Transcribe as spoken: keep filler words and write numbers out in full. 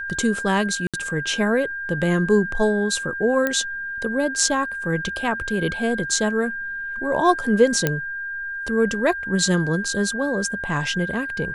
the two flags used for a chariot, the bamboo poles for oars, the red sack for a decapitated head, et cetera, were all convincing, through a direct resemblance as well as the passionate acting.